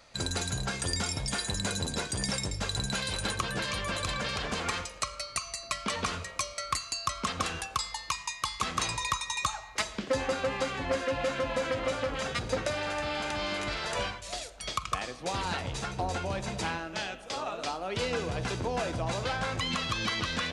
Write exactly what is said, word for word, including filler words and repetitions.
That is why all the boys in town, that's all, follow you. I said boys all around.